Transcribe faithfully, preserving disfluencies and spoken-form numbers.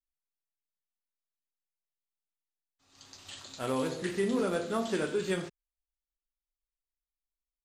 Alors expliquez-nous là maintenant, c'est la deuxième fois.